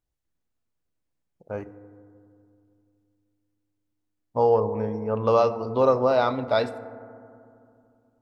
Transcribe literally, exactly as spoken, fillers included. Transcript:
ايوه. هو الاغنيه، يلا بقى دورك بقى يا عم، انت عايز